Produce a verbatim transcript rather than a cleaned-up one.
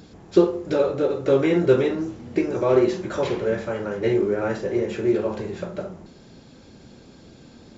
So the, the, the main the main thing about it is because of the very fine line then you realise that eh actually a lot of things is fucked up